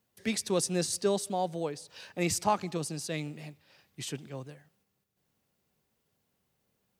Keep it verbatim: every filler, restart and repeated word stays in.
speaks to us in this still small voice, and he's talking to us and saying, man, you shouldn't go there.